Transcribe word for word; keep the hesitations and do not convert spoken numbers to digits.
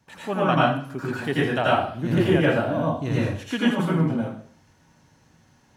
축구로만 그 그렇게 됐다 이렇게 얘기하잖아요. 예. 쉽게 좀 설명해요.